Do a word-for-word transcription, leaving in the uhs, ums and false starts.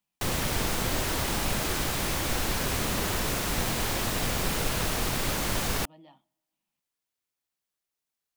Treballar.